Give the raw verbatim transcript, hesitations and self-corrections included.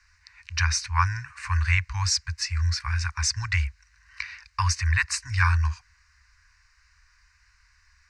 Just One von Repos bzw. Asmodee. Aus dem letzten Jahr noch